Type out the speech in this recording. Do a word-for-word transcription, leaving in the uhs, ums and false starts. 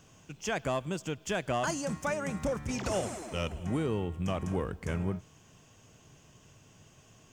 Chekhov, Mister Chekhov. I am firing torpedo. That will not work and would